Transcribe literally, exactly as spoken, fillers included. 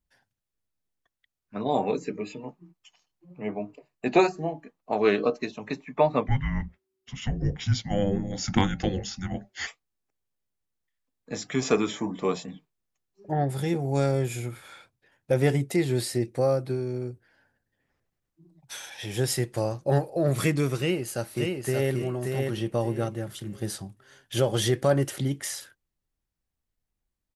Maintenant, en vrai, c'est possible, hein. Mais bon. Et toi, sinon, en vrai, autre question. Qu'est-ce que tu penses un peu de tout ce wokisme en, ces derniers temps dans le cinéma? Est-ce que ça te saoule, toi aussi? En vrai, ouais, je... la vérité, je sais pas de... Je sais pas. En, en vrai de vrai, ça fait Ça tellement fait longtemps que tel, j'ai pas regardé tel. un film récent. Genre, j'ai pas Netflix.